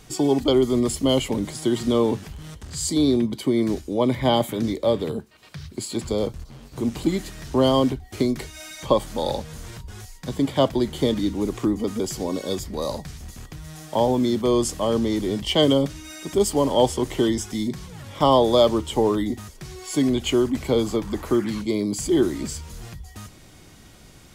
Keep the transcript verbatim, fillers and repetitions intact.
It's a little better than the Smash one because there's no seam between one half and the other. It's just a complete round pink puffball. I think Happily Candied would approve of this one as well. All amiibos are made in China, but this one also carries the HAL Laboratory signature because of the Kirby game series.